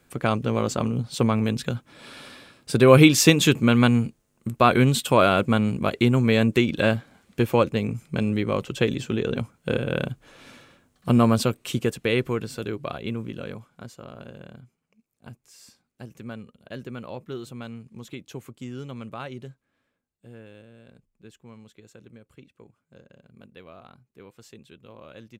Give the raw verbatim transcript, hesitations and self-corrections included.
for kampene var der samlet så mange mennesker. Så det var helt sindssygt, men man bare ønskede, tror jeg, at man var endnu mere en del af befolkningen, men vi var jo totalt isoleret jo. Øh, og når man så kigger tilbage på det, så er det jo bare endnu vildere jo. Altså, øh, at alt det, man, alt det man oplevede, som man måske tog for givet, når man var i det, øh, det skulle man måske have sat lidt mere pris på. Øh, men det var, det var for sindssygt, og alle de